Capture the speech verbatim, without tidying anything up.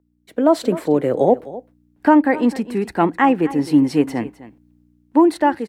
Belastingvoordeel op. Kankerinstituut kan eiwitten zien zitten. Woensdag is